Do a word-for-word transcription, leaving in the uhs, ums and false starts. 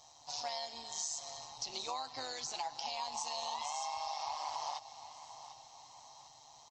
Friends, to New Yorkers and Arkansans.